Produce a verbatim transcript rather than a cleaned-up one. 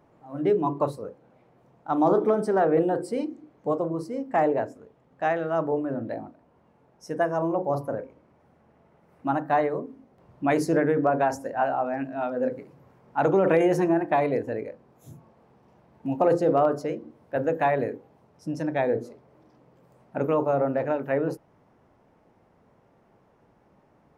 ఉండి మొక్క వస్తుంది. ఆ మొదట్లోంచి ఇలా వెన్ను వచ్చి పూత పూసి కాయలు కాస్తుంది. కాయలు ఇలా భూమి మీద ఉంటాయి అన్నమాట. శీతాకాలంలో కోస్తారు అవి. మన కాయ మైసూర్ అడవి బాగా కాస్తాయి ఆ వెదర్కి. అరకులో ట్రై చేసాం కానీ కాయలేదు సరిగా. మొక్కలు వచ్చాయి, బాగా వచ్చాయి, పెద్ద కాయలేదు, చిన్న చిన్న కాయలు వచ్చాయి. అరకులో ఒక రెండు ఎకరాల ట్రైబల్స్